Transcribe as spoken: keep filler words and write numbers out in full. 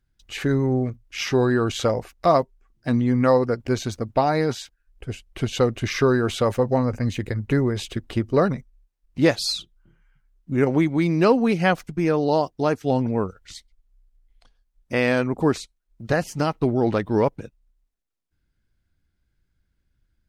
to shore yourself up, and you know that this is the bias, to, to so to shore yourself up, one of the things you can do is to keep learning. Yes. You know, we, we know we have to be a lo- lifelong learners. And, of course, that's not the world I grew up in.